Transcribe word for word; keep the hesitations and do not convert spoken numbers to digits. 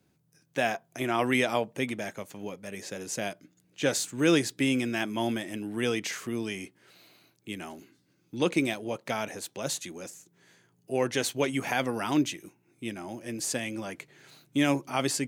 that, you know, I'll re I'll piggyback off of what Betty said, is that just really being in that moment and really truly, you know, looking at what God has blessed you with, or just what you have around you, you know, and saying like, you know, obviously